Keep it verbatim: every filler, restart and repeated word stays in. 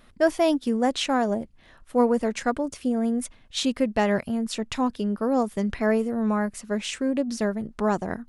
No thank you, let Charlotte, for with her troubled feelings she could better answer talking girls than parry the remarks of her shrewd observant brother.